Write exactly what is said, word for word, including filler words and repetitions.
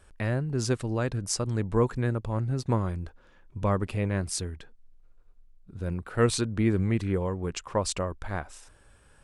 And, as if a light had suddenly broken in upon his mind, Barbicane answered, "Then cursed be the meteor which crossed our path."